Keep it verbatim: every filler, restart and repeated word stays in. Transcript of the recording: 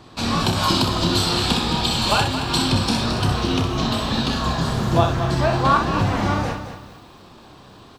What? What? What?